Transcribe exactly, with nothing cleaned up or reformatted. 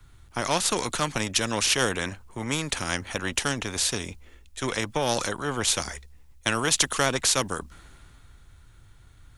I also accompanied General Sheridan, who meantime had returned to the city, to a ball at Riverside, an aristocratic suburb.